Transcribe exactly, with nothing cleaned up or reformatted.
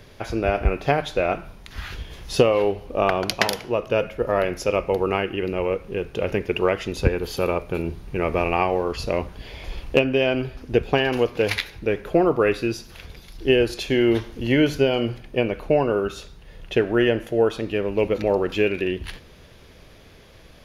Fasten that and attach that. So um, I'll let that dry and set up overnight, even though it, it I think the directions say it is set up in you know about an hour or so. And then the plan with the, the corner braces is to use them in the corners to reinforce and give a little bit more rigidity.